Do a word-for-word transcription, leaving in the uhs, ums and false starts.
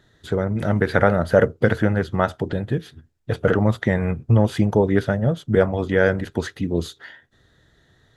Se van a empezar a lanzar versiones más potentes. Esperemos que en unos cinco o diez años veamos ya en dispositivos